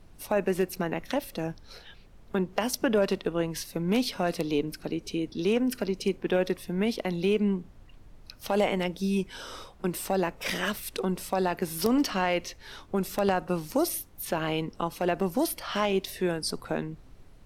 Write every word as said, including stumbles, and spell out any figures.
Vollbesitz meiner Kräfte. Und das bedeutet übrigens für mich heute Lebensqualität. Lebensqualität bedeutet für mich ein Leben voller Energie und voller Kraft und voller Gesundheit und voller Bewusstsein, auch voller Bewusstheit führen zu können.